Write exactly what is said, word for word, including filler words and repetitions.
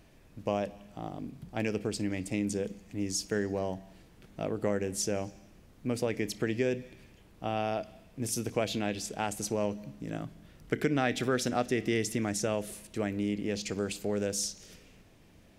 but um, I know the person who maintains it, and he's very well uh, regarded, so most likely it's pretty good. Uh, this is the question I just asked as well, you know, but couldn't I traverse and update the A S T myself? Do I need E S Traverse for this?